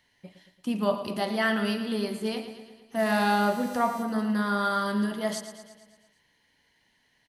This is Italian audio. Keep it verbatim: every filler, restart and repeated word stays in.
tipo italiano e inglese, eh, purtroppo non, non riesco